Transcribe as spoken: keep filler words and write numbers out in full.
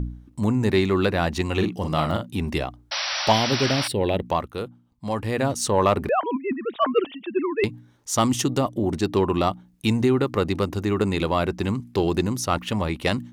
മുൻനിരയിലുള്ള രാജ്യങ്ങളിൽ ഒന്നാണ് India. Pavagada solar park, Modhera solar ഗ്രാമം എന്നിവ സന്ദർശിച്ചതിലൂടെ സംശുദ്ധ ഊർജ്ജത്തോടുള്ള ഇന്ത്യയുടെ പ്രതിബദ്ധതയുടെ നിലവാരത്തിനും തോതിനും സാക്ഷ്യം വഹിക്കാൻ